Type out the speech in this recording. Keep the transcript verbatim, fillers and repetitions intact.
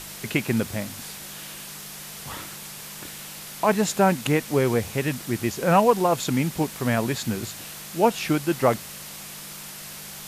a kick in the pants. I just don't get where we're headed with this, and I would love some input from our listeners. What should the drug